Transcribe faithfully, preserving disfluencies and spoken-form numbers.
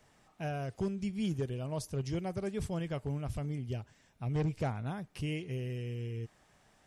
eh, condividere la nostra giornata radiofonica con una famiglia americana che eh,